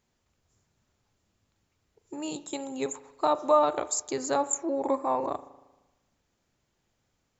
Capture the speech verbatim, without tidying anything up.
митинги в хабаровске за фургала